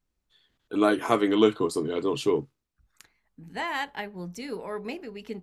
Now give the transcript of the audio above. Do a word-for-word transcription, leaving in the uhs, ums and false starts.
and like having a look or something. I'm not sure. That I will do. Or maybe we can